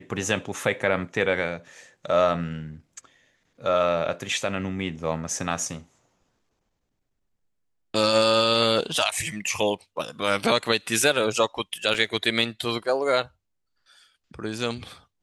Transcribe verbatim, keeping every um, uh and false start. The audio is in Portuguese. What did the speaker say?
Por exemplo, o Faker a meter a, a, a, a Tristana no mid ou uma cena assim. Ah, já fiz muitos rolos. Olha, bem, pelo que vai te dizer, eu jogo, com o- já joguei com o time em tudo que é lugar. Por exemplo.